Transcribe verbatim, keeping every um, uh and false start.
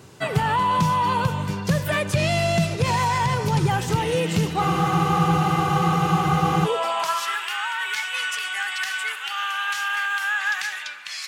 就在今夜，我要说一句话。